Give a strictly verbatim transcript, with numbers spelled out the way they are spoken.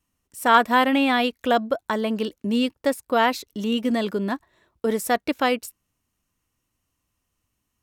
സാധാരണയായി ക്ലബ് അല്ലെങ്കിൽ നിയുക്ത സ്ക്വാഷ് ലീഗ് നൽകുന്ന ഒരു സർട്ടിഫൈഡ്